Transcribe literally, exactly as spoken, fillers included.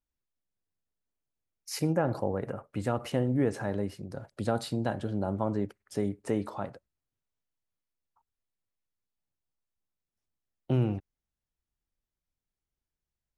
清淡口味的，比较偏粤菜类型的，比较清淡，就是南方这一这一这一块的。嗯，